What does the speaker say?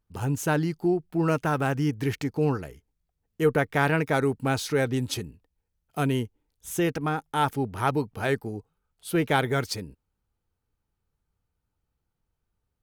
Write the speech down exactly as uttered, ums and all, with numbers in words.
भन्सालीको पूर्णतावादी दृष्टिकोणलाई एउटा कारणका रूपमा श्रेय दिन्छिन् अनि सेटमा आफू भावुक भएको स्वीकार गर्छिन्।